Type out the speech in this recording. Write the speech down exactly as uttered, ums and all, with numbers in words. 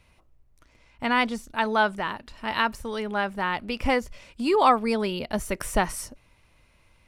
And I just, I love that. I absolutely love that because you are really a success.